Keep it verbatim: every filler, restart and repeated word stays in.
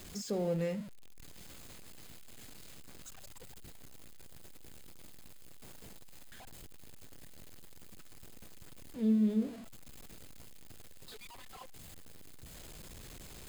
Sou, né? Uhum.